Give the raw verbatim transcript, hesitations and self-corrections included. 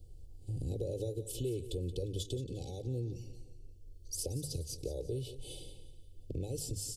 Aber er war gepflegt und an bestimmten Abenden, samstags glaube ich, meistens